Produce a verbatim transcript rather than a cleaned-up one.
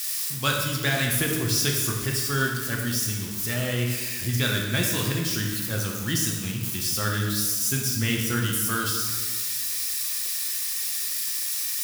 But he's batting fifth or sixth for Pittsburgh every single day. He's got a nice little hitting streak as of recently. He started since May thirty-first.